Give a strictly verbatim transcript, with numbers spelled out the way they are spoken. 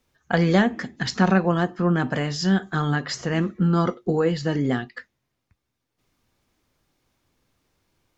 El llac està regulat per una presa en l'extrem nord-oest del llac.